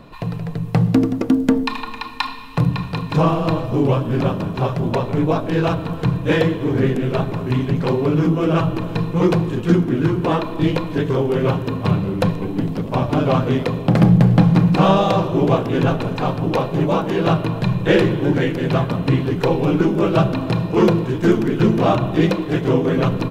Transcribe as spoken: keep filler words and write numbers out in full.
Tahu-wa-li-la, tahu-wa-li-wa-li-la, hey-ho-hey-li-la, really-go-a-loo-a-la, boot-a-doo-a-loo-ba, dee-ta-go-a-la, anu-li-go-we-ta-pa-ha-la-hey. Tahu-wa-li-la, tahu-wa-li-wa-li-la, hey-ho-hey-li-la, really-go-a-loo-a-la, boot-a-doo-a-loo-ba, dee-ta-go-a-la.